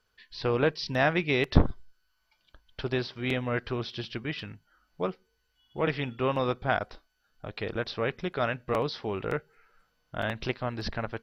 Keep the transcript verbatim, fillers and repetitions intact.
So let's navigate to this VMware Tools distribution. Well, what if you don't know the path? Okay, let's right click on it, browse folder, and click on this kind of a